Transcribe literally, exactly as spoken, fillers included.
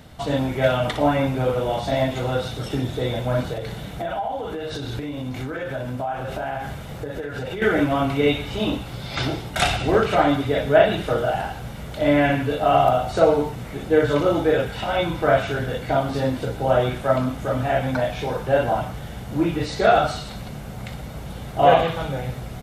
And we got on a plane, go to Los Angeles for Tuesday and Wednesday. And all of this is being driven by the fact that there's a hearing on the eighteenth. We're trying to get ready for that. And uh, so there's a little bit of time pressure that comes into play from, from having that short deadline. We discussed... Uh,